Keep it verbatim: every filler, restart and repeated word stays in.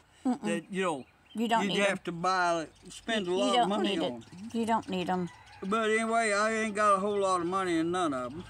Mm-mm. that, you know, you don't you'd need have them. to buy, spend a lot of money on. You don't need them. But anyway, I ain't got a whole lot of money in none of them.